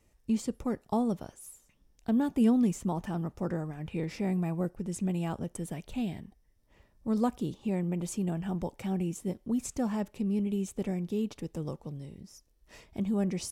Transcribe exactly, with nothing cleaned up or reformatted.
You support all of us. I'm not the only small-town reporter around here sharing my work with as many outlets as I can. We're lucky here in Mendocino and Humboldt counties that we still have communities that are engaged with the local news and who understand